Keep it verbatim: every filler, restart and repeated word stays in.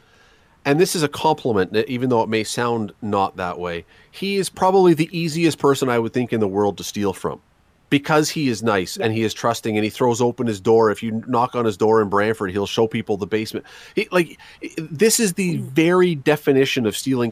And this is a compliment, even though it may sound not that way. He is probably the easiest person I would think in the world to steal from, because he is nice yeah. and he is trusting, and he throws open his door. If you knock on his door in Brantford, he'll show people the basement. He, like, this is the very definition of stealing